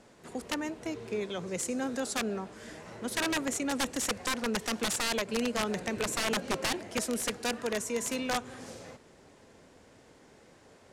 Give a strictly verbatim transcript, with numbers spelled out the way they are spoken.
Justamente que los vecinos de Osorno, no solo los vecinos de este sector donde está emplazada la clínica, donde está emplazado el hospital, que es un sector, por así decirlo,